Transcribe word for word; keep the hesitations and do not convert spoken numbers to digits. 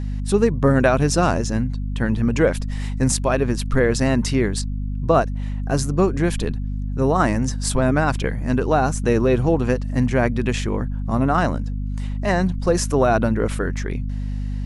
So they burned out his eyes and turned him adrift, in spite of his prayers and tears. But as the boat drifted, the lions swam after, and at last they laid hold of it and dragged it ashore on an island, and placed the lad under a fir tree.